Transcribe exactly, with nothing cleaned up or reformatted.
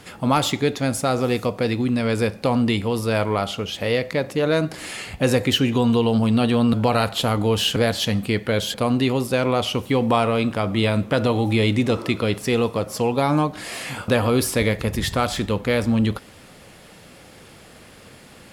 A másik ötven százaléka pedig úgynevezett tandíj hozzájárulásos helyeket jelent. Ezek is úgy gondolom, hogy nagyon barátságos, versenyképes tandíj hozzájárulások, jobbára inkább ilyen pedagógiai, didaktikai célokat szolgálnak, de ha összegeket is társítok ehhez, mondjuk